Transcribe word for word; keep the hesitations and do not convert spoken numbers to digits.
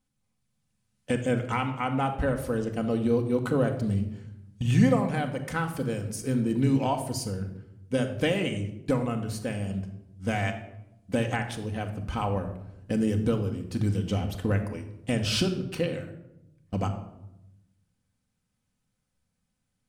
and, and I'm I'm not paraphrasing, I know you'll you'll correct me, you don't have the confidence in the new officer that they don't understand that they actually have the power and the ability to do their jobs correctly and shouldn't care about.